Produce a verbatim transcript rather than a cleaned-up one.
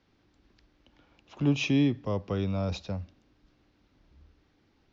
включи папа и настя